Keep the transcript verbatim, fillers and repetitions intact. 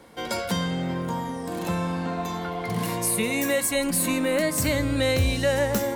Süymesin süymesin meyle